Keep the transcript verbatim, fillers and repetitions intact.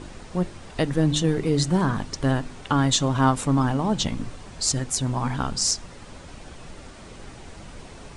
What adventure is that that I shall have for my lodging? Said Sir Marhaus.